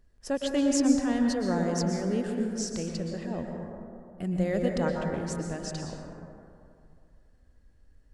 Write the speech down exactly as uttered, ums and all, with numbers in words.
Such things sometimes arise merely from the state of the health, and there the doctor is the best help.